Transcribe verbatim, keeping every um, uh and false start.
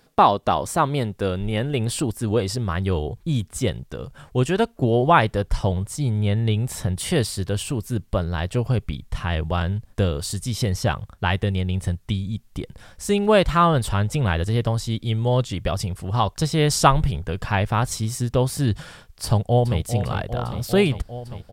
报道上面的年龄数字我也是蛮有意见的。我觉得国外的统计年龄层确实的数字本来就会比台湾的实际现象来的年龄层低一点，是因为他们传进来的这些东西 emoji 表情符号这些商品的开发其实都是从欧美进来的、啊、所以